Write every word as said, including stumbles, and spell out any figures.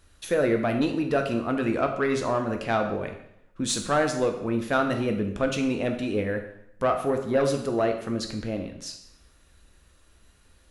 failure by neatly ducking under the upraised arm of the cowboy, whose surprised look when he found that he had been punching the empty air brought forth yells of delight from his companions.